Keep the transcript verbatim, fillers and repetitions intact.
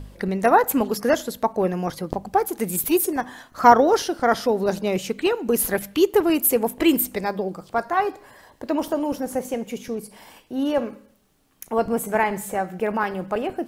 рекомендовать, могу сказать, что спокойно можете его покупать. Это действительно хороший, хорошо увлажняющий крем, быстро впитывается, его в принципе надолго хватает, потому что нужно совсем чуть-чуть. И вот мы собираемся в Германию поехать